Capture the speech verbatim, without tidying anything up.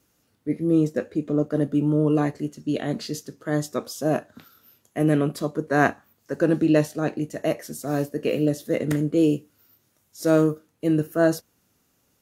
which means that people are going to be more likely to be anxious, depressed, upset. And then on top of that, they're going to be less likely to exercise. They're getting less vitamin D. So in the first